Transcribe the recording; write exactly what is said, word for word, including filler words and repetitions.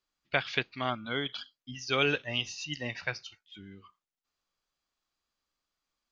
Parfaitement neutre isole ainsi l'infrastructure.